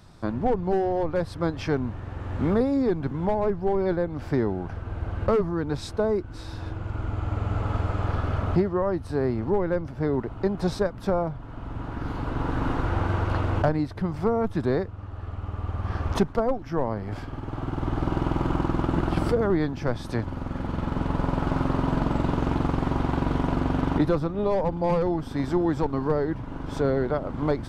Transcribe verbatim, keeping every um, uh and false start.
And one more, let's mention me and my Royal Enfield. Over in the States, he rides a Royal Enfield Interceptor, and he's converted it to belt drive. It's very interesting. He does a lot of miles, he's always on the road, so that makes